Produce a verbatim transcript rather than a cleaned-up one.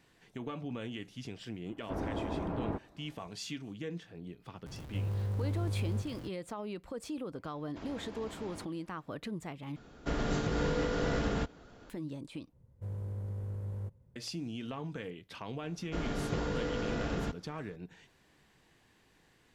有关部门也提醒市民要采取行动，提防吸入烟尘引发的疾病。维州全境也遭遇破纪录的高温，六十多处丛林大火正在燃烧，纷严峻。悉尼朗北长湾监狱死亡的一名男子的家人